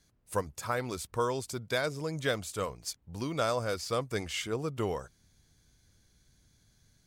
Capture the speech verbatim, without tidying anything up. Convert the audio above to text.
From timeless pearls to dazzling gemstones, Blue Nile has something she'll adore.